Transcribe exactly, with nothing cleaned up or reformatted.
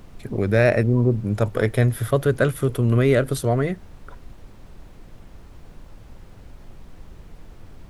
وده قديم جدا. طب كان في فترة ألف وتمنمية ألف وسبعمية؟